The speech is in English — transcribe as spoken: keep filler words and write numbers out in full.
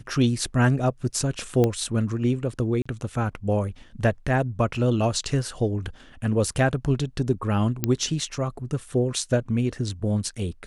tree sprang up with such force when relieved of the weight of the fat boy that Tad Butler lost his hold and was catapulted to the ground, which he struck with a force that made his bones ache.